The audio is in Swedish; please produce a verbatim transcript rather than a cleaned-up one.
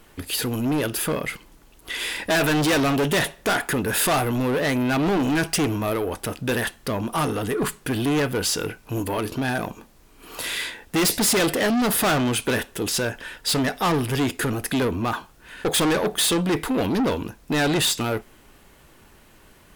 elektron medför. Även gällande detta kunde farmor ägna många timmar åt att berätta om alla de upplevelser hon varit med om. Det är speciellt en av farmors berättelser som jag aldrig kunnat glömma och som jag också blir påmind om när jag lyssnar